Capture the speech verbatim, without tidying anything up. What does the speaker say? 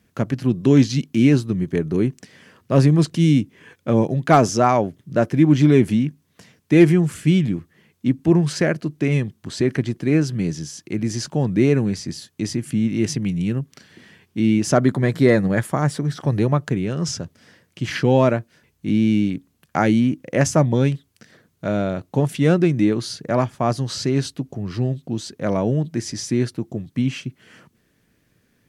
capítulo dois de Êxodo, me perdoe, nós vimos que uh, um casal da tribo de Levi teve um filho e por um certo tempo, cerca de três meses, eles esconderam esse, esse, filho, esse menino. E sabe como é que é? Não é fácil esconder uma criança que chora. E aí essa mãe, uh, confiando em Deus, ela faz um cesto com juncos, ela unta esse cesto com piche,